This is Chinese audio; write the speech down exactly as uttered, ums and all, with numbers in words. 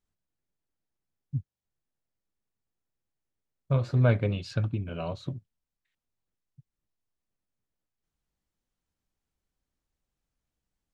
都是卖给你生病的老鼠。